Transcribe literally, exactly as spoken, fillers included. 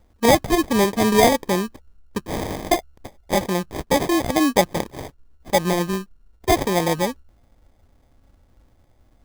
No compliment can be eloquent, except as an expression of indifference, said Maggie, blushing a little.